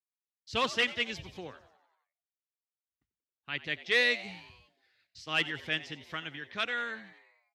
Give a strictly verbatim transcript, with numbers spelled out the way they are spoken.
So same thing as before. High-tech jig. Slide your fence in front of your cutter.